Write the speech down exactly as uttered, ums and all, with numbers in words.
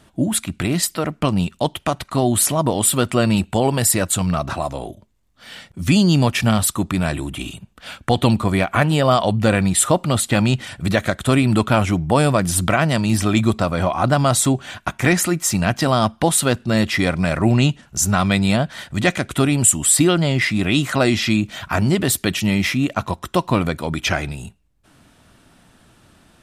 Úzky priestor plný odpadkov, slabo osvetlený polmesiacom nad hlavou. Výnimočná skupina ľudí. Potomkovia anjela obdarení schopnosťami, vďaka ktorým dokážu bojovať zbraňami z ligotavého adamasu a kresliť si na telá posvetné čierne runy, znamenia, vďaka ktorým sú silnejší, rýchlejší a nebezpečnejší ako ktokoľvek obyčajný.